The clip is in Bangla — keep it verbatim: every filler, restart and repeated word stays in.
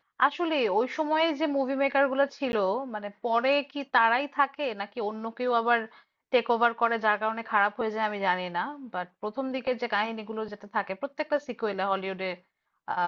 আসলে ওই সময়ে যে মুভি মেকার গুলো ছিল, মানে পরে কি তারাই থাকে নাকি অন্য কেউ আবার টেক ওভার করে যার কারণে খারাপ হয়ে যায় আমি জানি না। বাট প্রথম দিকের যে কাহিনীগুলো যেটা থাকে প্রত্যেকটা সিকুয়েলে হলিউডে